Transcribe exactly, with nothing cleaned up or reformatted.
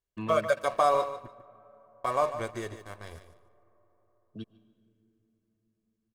Oh, ada kapal kapal laut berarti ya di sana ya.